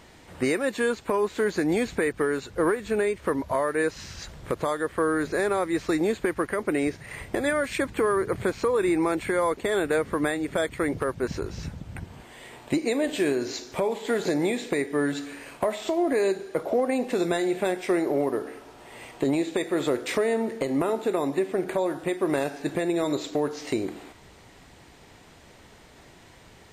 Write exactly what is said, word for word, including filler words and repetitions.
The images, posters, and newspapers originate from artists, photographers, and obviously newspaper companies, and they are shipped to a facility in Montreal, Canada for manufacturing purposes. The images, posters, and newspapers are sorted according to the manufacturing order. The newspapers are trimmed and mounted on different colored paper mats depending on the sports team.